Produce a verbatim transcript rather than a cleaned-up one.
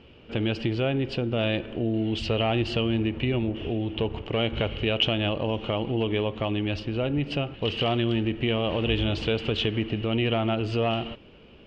Mjesnih zajednica da je u saradnji sa U N D P-om u toku projekat jačanja lokal, uloge lokalnih mjesnih zajednica. Od strane U N D P-a određena sredstva će biti donirana za